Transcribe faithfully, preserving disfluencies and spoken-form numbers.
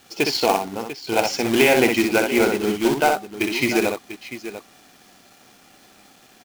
stesso anno l'Assemblea legislativa dello Utah decise la